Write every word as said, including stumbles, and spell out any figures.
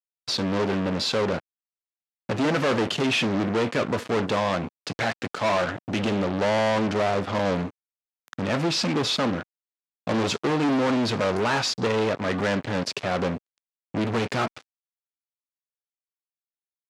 in northern Minnesota. At the end of our vacation, we'd wake up before dawn to pack the car and begin the long drive home. And every single summer, on those early mornings of our last day at my grandparents' cabin, we'd wake up